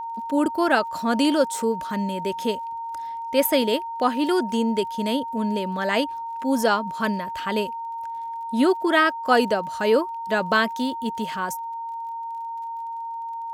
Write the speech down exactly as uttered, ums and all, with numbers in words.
पुड्को र खँदिलो छु भन्ने देखे। त्यसैले पहिलो दिनदेखि नै उनले मलाई पुज भन्न थाले। यो कुरा कैद भयो र बाँकी इतिहास।